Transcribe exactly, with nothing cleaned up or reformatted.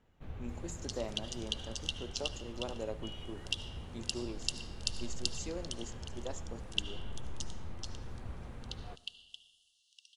In questo tema rientra tutto ciò che riguarda la cultura, il turismo, l'istruzione e le attività sportive.